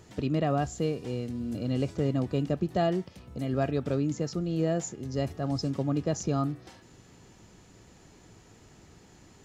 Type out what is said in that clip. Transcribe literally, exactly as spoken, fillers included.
primera base en, en el este de Neuquén Capital, en el barrio Provincias Unidas. Ya estamos en comunicación